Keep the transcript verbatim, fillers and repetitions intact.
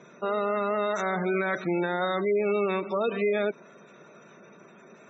أهلكنا من قرية